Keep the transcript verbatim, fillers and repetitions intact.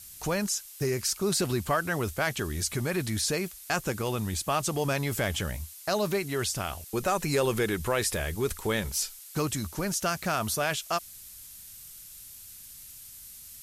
Quince, they exclusively partner with factories committed to safe, ethical, and responsible manufacturing. Elevate your style without the elevated price tag with Quince. Go to quince dot com slash up.